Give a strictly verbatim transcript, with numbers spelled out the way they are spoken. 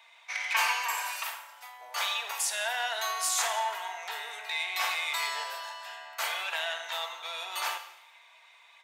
We return sorrow wounded, but our number